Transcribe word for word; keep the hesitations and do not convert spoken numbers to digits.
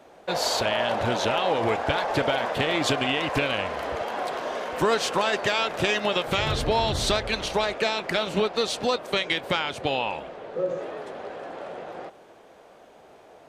And Hazawa with back-to-back Ks in the eighth inning. First strikeout came with a fastball. Second strikeout comes with the split-fingered fastball.